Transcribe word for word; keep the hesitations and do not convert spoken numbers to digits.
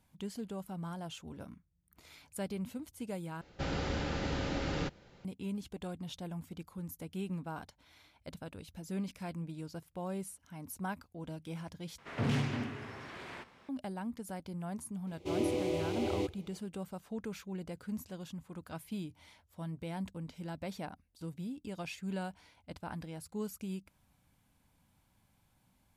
Düsseldorfer Malerschule. Seit den fünfziger Jahren eine ähnlich bedeutende Stellung für die Kunst der Gegenwart, etwa durch Persönlichkeiten wie Joseph Beuys, Heinz Mack oder Gerhard Richter. Erlangte seit den neunzehnhundertneunziger Jahren auch die Düsseldorfer Fotoschule der künstlerischen Fotografie von Bernd und Hilla Becher sowie ihrer Schüler, etwa Andreas Gursky,